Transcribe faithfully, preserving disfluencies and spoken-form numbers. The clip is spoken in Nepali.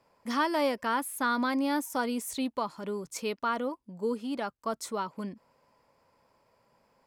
मेघालयका सामान्य सरीसृपहरू छेपारो, गोही र कछुवा हुन्।